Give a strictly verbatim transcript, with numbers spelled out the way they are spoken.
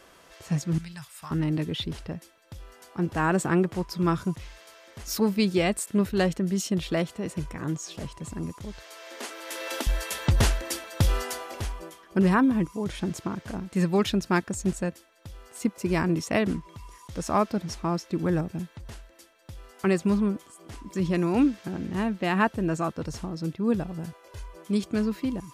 Das heißt, man will auch vorne in der Geschichte. Und da das Angebot zu machen, so wie jetzt, nur vielleicht ein bisschen schlechter, ist ein ganz schlechtes Angebot. Und wir haben halt Wohlstandsmarker. Diese Wohlstandsmarker sind seit siebzig Jahren dieselben. Das Auto, das Haus, die Urlaube. Und jetzt muss man sich ja nur umhören. Ne? Wer hat denn das Auto, das Haus und die Urlaube? Nicht mehr so viele.